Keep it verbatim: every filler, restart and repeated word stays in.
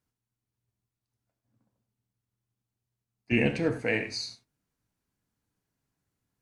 The interface